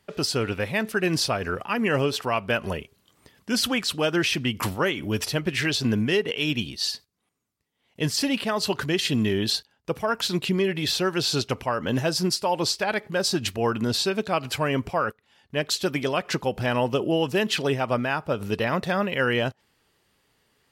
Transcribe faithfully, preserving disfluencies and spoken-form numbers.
Episode of the Hanford Insider. I'm your host, Rob Bentley. This week's weather should be great with temperatures in the mid eighties. In City Council Commission news, the Parks and Community Services Department has installed a static message board in the Civic Auditorium Park next to the electrical panel that will eventually have a map of the downtown area